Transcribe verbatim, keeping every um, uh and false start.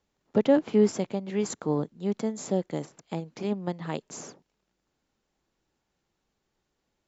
Bedok View Secondary School, Newton Circus, and Gillman Heights.